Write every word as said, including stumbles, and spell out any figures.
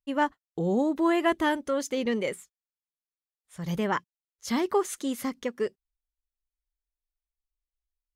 はオーボエが担当しているんです。それではチャイコフスキー作曲